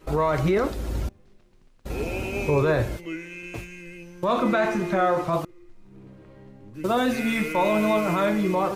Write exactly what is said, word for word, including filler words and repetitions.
right here or there. Welcome back to the Power Republic. For those of you following along at home, you might